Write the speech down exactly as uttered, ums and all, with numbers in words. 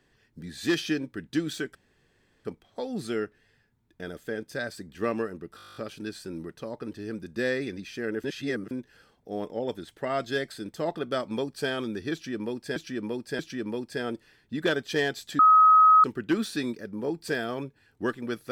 musician, producer, composer, and a fantastic drummer and percussionist. And we're talking to him today, and he's sharing information on all of his projects and talking about Motown and the history of Motown, history of Motown, history of Motown. You got a chance to some producing at Motown, working with